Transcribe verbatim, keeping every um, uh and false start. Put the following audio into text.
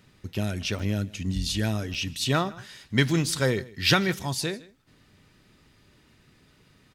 Marocains, Algériens, Tunisiens, Égyptiens, mais vous ne serez jamais français